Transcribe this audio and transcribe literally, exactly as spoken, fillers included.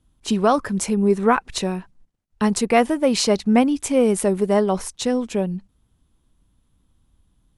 She welcomed him with rapture, and together they shed many tears over their lost children.